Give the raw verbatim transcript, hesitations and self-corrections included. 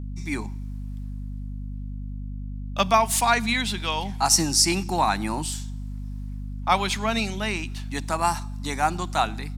About five years ago, hace cinco años, I was running late. Yo estaba llegando tarde.